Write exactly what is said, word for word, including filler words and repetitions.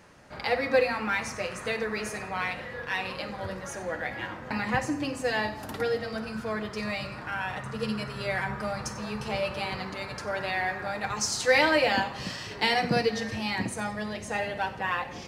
Everybody on MySpace, they're the reason why I am holding this award right now. I have some things that I've really been looking forward to doing uh, at the beginning of the year. I'm going to the U K again, I'm doing a tour there, I'm going to Australia, and I'm going to Japan, so I'm really excited about that.